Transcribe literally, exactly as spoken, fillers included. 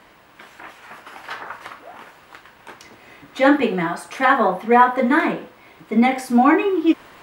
Jumping Mouse traveled throughout the night. The next morning he